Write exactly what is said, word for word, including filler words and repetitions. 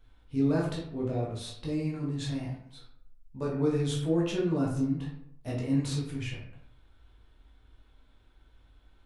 He left it without a stain on his hands, but with his fortune lessened and insufficient.